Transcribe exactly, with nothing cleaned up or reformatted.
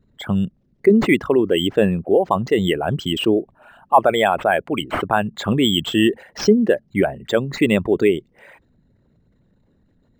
称，根据透露的一份国防建议蓝皮书，澳大利亚在布里斯班成立一支新的远征训练部队，